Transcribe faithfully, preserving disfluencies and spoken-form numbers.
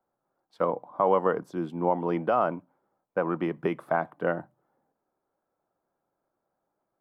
So however it is normally done, that would be a big factor.